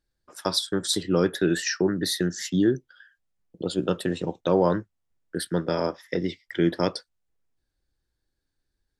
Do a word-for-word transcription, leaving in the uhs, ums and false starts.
Fast fünfzig Leute ist schon ein bisschen viel. Das wird natürlich auch dauern, bis man da fertig gegrillt hat.